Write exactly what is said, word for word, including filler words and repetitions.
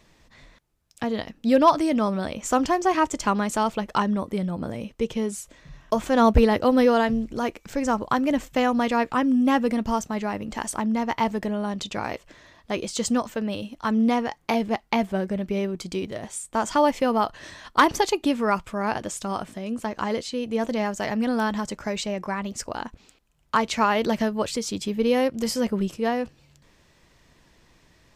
I don't know. You're not the anomaly. Sometimes I have to tell myself, like, I'm not the anomaly, because often I'll be like, oh my god, I'm like, for example, I'm going to fail my drive. I'm never going to pass my driving test. I'm never, ever going to learn to drive. Like, it's just not for me. I'm never, ever, ever going to be able to do this. That's how I feel about, I'm such a giver-upper at the start of things. Like, I literally, the other day I was like, I'm going to learn how to crochet a granny square. I tried, like, I watched this YouTube video. This was like a week ago.